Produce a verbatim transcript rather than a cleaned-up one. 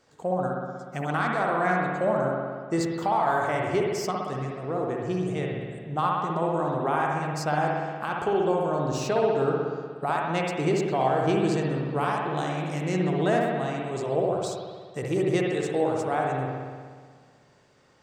corner, and when I got around the corner, this car had hit something in the road, and he had knocked him over on the right-hand side. I pulled over on the shoulder right next to his car. He was in the right lane, and in the left lane was a horse that he had hit this horse right in the